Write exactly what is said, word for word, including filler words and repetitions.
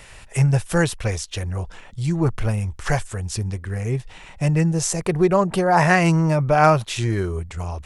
In the first place, General, you were playing preference in the grave, and in the second we don't care a hang about you, drawled